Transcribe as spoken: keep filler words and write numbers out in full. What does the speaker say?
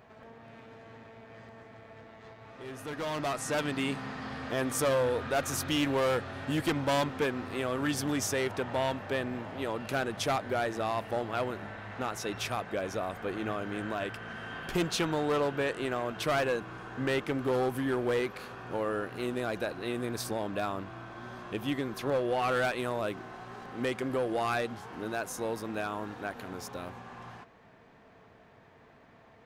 Is they're going about seventy, and so that's a speed where you can bump and, you know, reasonably safe to bump and, you know, kind of chop guys off. Well, I wouldn't not say chop guys off, but you know what I mean, like pinch them a little bit, you know, and try to make them go over your wake or anything like that, anything to slow them down. If you can throw water at, you know, like make them go wide, then that slows them down, that kind of stuff.